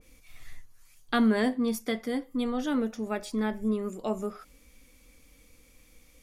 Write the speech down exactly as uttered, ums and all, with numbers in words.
A my, niestety, nie możemy czuwać nad nim w owych